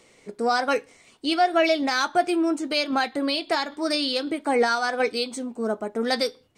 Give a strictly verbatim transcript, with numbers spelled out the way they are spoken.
நடத்துவார்கள். இவர்களில் நாற்பத்தி மூன்று பேர் மட்டுமே தற்போதைய எம்பிக்கள் ஆவார்கள் என்றும் கூறப்பட்டுள்ளது.